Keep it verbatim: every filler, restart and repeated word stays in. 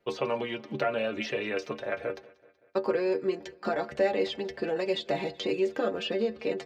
hanem hogy utána elviselje ezt a terhet. Akkor ő mint karakter és mint különleges tehetség izgalmas egyébként?